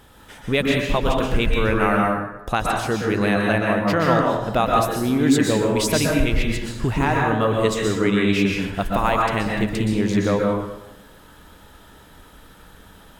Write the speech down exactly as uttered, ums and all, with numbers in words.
We actually published a paper in our Plastic Surgery Landmark Journal about this three years ago, where we studied patients who had a remote history of radiation of five, ten, fifteen years ago.